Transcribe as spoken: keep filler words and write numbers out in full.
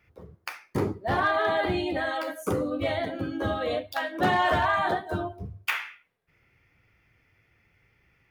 Lali nawet sumiendo je pan barato.